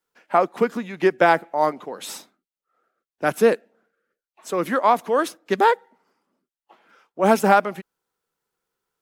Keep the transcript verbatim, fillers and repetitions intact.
how quickly you get back on course. That's it. So if you're off course, get back. What has to happen for you?